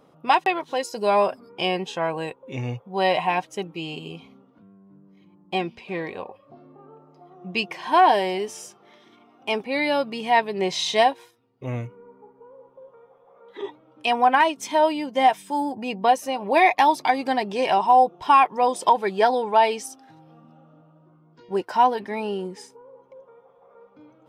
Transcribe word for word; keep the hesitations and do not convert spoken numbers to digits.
My favorite place to go in Charlotte mm-hmm. would have to be Imperial. Because Imperial be having this chef. Mm-hmm. And when I tell you that food be busting, where else are you going to get a whole pot roast over yellow rice with collard greens